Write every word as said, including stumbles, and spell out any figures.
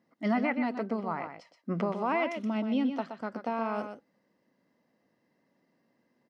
И, наверное, это бывает. Бывает в моментах, когда